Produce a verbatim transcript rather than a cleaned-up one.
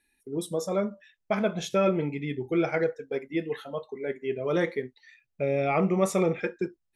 فلوس مثلا، فاحنا بنشتغل من جديد وكل حاجه بتبقى جديد والخامات كلها جديده. ولكن آه، عنده مثلا حته